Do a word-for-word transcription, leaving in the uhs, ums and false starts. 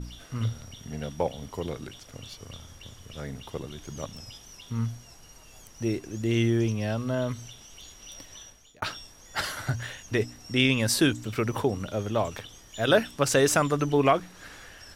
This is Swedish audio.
Mm. Mina barn kollar lite på det, så jag in och kollar lite ibland. Mm. Det, det är ju ingen... Ja, det, det är ju ingen superproduktion överlag. Eller? Vad säger sändande bolag?